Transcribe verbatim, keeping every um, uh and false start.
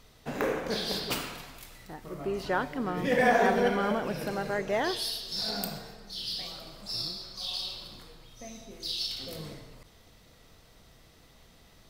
That would be Giacomo having a moment with some of our guests. Thank you. Thank you.